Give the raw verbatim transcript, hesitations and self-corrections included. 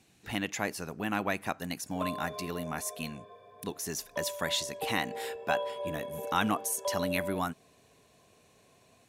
penetrate so that when I wake up the next morning, ideally my skin looks as, as fresh as it can. But, you know, I'm not telling everyone